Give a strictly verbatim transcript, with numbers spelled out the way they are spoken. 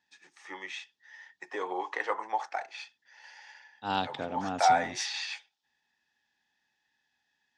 filmes de terror, que é Jogos Mortais. Ah, Jogos cara, Mortais, massa.